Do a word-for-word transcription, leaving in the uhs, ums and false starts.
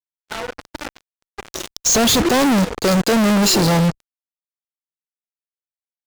Саша Таня, тнт новый сезон.